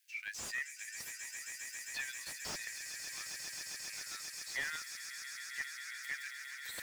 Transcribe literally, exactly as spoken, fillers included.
шесть семь девяносто семь. Я